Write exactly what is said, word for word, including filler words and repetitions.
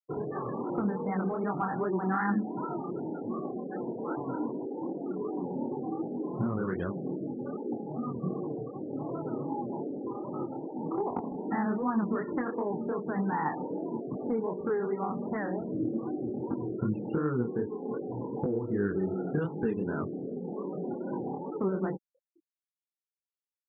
Understandable. You don't want it wiggling around. Oh, there we go. Cool. And as long as we're careful filtering that cable through, we won't tear it. I'm sure that this hole here is just big enough. So there's like